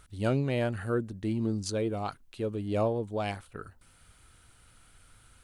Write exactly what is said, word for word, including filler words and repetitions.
The young man heard the demon Zadok give a yell of laughter.